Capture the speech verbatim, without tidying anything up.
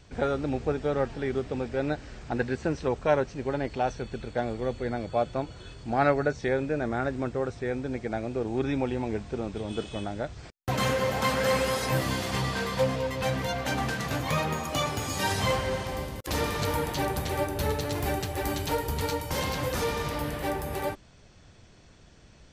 வந்து முப்பது பேர் இடத்துல இருபத்தொன்பது பேர்னு அந்த டிஸ்டன்ஸில் உட்கார வச்சு கூட இன்னைக்கு கிளாஸ் எடுத்துட்டு இருக்காங்க. கூட போய் நாங்கள் பார்த்தோம். மாணவர்களோட சேர்ந்து இந்த மேனேஜ்மெண்ட்டோடு சேர்ந்து இன்னைக்கு நாங்கள் வந்து ஒரு உறுதிமொழியும் அங்கே எடுத்துட்டு வந்துட்டு வந்திருக்கோம். நாங்கள்